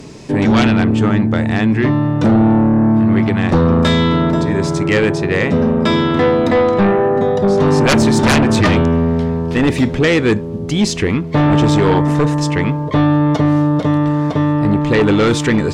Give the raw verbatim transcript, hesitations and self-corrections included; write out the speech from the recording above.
twenty-one, and I'm joined by Andrew, and we're gonna do this together today. So, so that's your standard tuning. Then if you play the D string, which is your fifth string, and you play the low string at the